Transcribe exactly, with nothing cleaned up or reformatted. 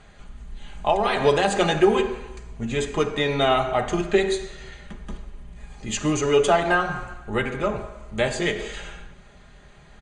All right, well, that's gonna do it. We just put in uh, our toothpicks. These screws are real tight now. We're ready to go. That's it.